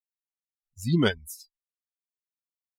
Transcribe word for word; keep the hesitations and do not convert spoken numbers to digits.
Siemens